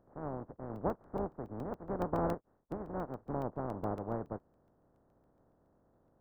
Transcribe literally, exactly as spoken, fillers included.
And, and what's so significant about it, he's not in a small town, by the way, but